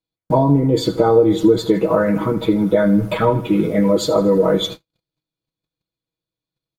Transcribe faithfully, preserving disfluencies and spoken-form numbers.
All municipalities listed are in Huntingdon County unless otherwise.